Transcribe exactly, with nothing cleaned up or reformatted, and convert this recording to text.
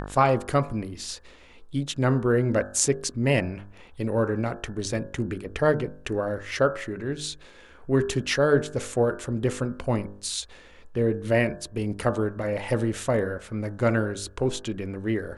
five companies, each numbering but six men, in order not to present too big a target to our sharpshooters, were to charge the fort from different points, their advance being covered by a heavy fire from the gunners posted in the rear.